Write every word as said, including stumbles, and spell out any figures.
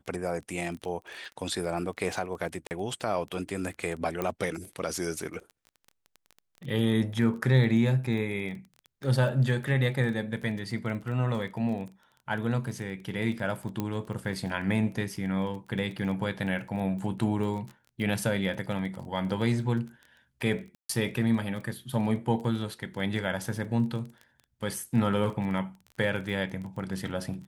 pérdida de tiempo, considerando que es algo que a ti te gusta o tú entiendes que valió la pena, por así decirlo? Eh, yo creería que, o sea, yo creería que de- depende, si por ejemplo uno lo ve como algo en lo que se quiere dedicar a futuro profesionalmente, si uno cree que uno puede tener como un futuro y una estabilidad económica jugando béisbol, que sé que me imagino que son muy pocos los que pueden llegar hasta ese punto, pues no lo veo como una pérdida de tiempo, por decirlo así.